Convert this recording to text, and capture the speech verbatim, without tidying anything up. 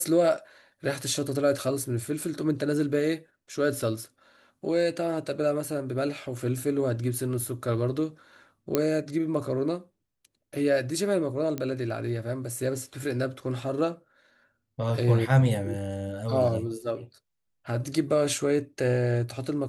اللي هو ريحة الشطة طلعت خالص من الفلفل، تقوم انت نازل بقى ايه بشوية صلصة. وطبعا هتتبلها مثلا بملح وفلفل، وهتجيب سن السكر برضو، وهتجيب المكرونة. هي دي شبه المكرونة البلدي العادية فاهم، بس هي بس بتفرق انها بتكون حارة. اه تكون اه, حامية آه آه، أوي دي. بالظبط. هتجيب بقى شوية، آه، تحط